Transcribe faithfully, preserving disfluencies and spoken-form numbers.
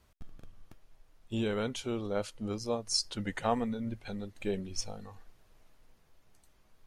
He eventually left Wizards to become an independent game designer.